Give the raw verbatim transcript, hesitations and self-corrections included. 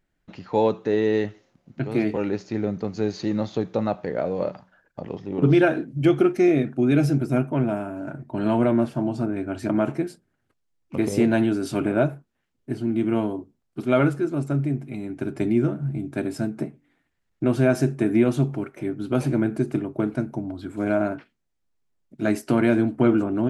Quijote, Ok. cosas por el estilo. Entonces sí, no soy tan apegado a, a los Pues libros. mira, yo creo que pudieras empezar con la, con la obra más famosa de García Márquez, que Ok, es Cien años de soledad. Es un libro, pues la verdad es que es bastante in- entretenido, e interesante. No se hace tedioso porque pues básicamente te lo cuentan como si fuera la historia de un pueblo, ¿no?